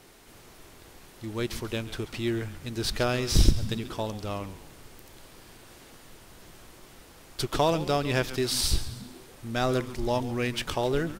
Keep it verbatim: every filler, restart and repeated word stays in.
You wait for them to appear in the skies, and then you call them down. To call them down, you have this Mallard long-range caller.